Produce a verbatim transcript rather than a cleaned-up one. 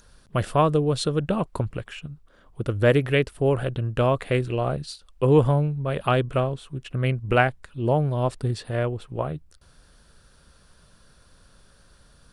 My father was of a dark complexion, with a very great forehead and dark hazel eyes, o'erhung by eyebrows which remained black long after his hair was white.